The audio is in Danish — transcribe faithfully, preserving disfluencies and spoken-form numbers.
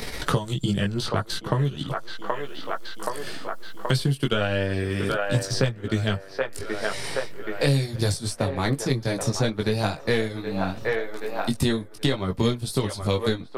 konge i en anden slags kongerige. Hvad synes du, der er interessant ved det her? Øh, jeg synes, der er mange ting, der er interessant ved det her. Øh, det jo, giver mig jo både en forståelse for, hvem